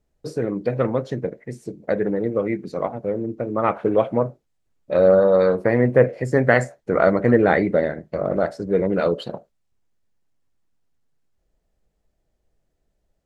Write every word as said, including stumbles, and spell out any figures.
بص لما بتحضر ماتش انت بتحس بادرينالين رهيب بصراحه، فاهم انت الملعب كله احمر. آه فاهم انت تحس ان انت عايز تبقى مكان اللعيبه يعني، فلا احساس بيبقى جميل قوي بصراحه.